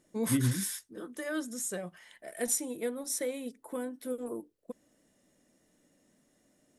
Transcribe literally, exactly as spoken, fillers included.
Uhum. Uf, meu Deus do céu. Assim, eu não sei quanto.